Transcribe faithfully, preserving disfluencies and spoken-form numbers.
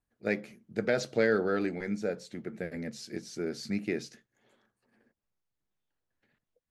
Like the best player rarely wins that stupid thing. It's it's the sneakiest.